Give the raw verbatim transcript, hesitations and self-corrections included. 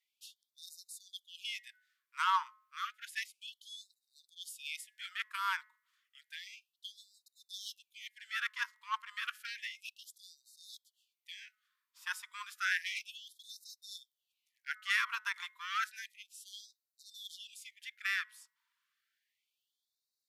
de corrida. Não, não é processo bioquímico, é consciência biomecânico. Então, tome muito cuidado com a primeira, com a primeira falha aí da questão, certo? Então, se a segunda está errada, vamos fazer a quebra da glicose na produção de energia no ciclo de Krebs.